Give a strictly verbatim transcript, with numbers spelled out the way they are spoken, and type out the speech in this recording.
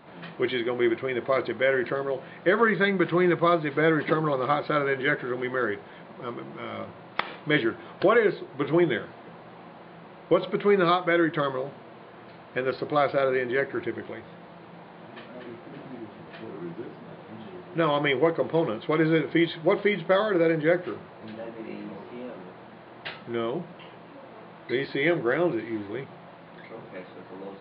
which is going to be between the positive battery terminal. Everything between the positive battery terminal and the hot side of the injector is going to be married, um, uh, measured. What is between there? What's between the hot battery terminal and the supply side of the injector typically? No, I mean what components? What is it that feeds? What feeds power to that injector? No, the E C M grounds it usually. Okay, so it's a low